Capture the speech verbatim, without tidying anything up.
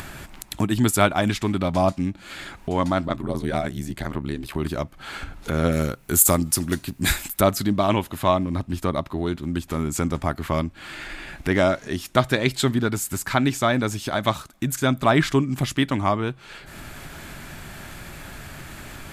Und ich müsste halt eine Stunde da warten. Und meint mein Bruder so, ja, easy, kein Problem, ich hol dich ab. Äh, ist dann zum Glück da zu dem Bahnhof gefahren und hat mich dort abgeholt und mich dann ins Centerpark gefahren. Digga, ich dachte echt schon wieder, das, das kann nicht sein, dass ich einfach insgesamt drei Stunden Verspätung habe.